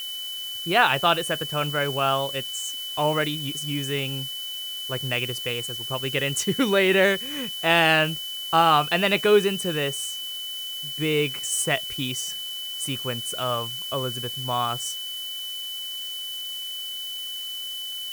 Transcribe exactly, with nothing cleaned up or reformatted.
Yeah, I thought it set the tone very well. It's already u- using like negative space, as we'll probably get into later, and um, and then it goes into this big set piece sequence of Elisabeth Moss